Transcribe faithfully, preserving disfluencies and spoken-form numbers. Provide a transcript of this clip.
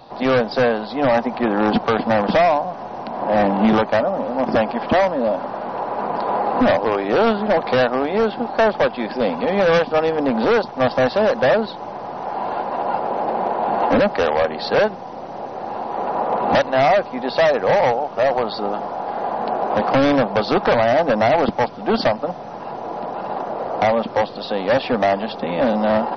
Ewan says, you know, I think you're the rudest person I ever saw. And you look at him and, well, thank you for telling me that. You know who he is. You don't care who he is. Who cares what you think? Your universe don't even exist unless I say it does. I don't care what he said. But now, if you decided, oh, that was the, the Queen of Bazooka Land and I was supposed to do something, I was supposed to say, yes, Your Majesty, and uh,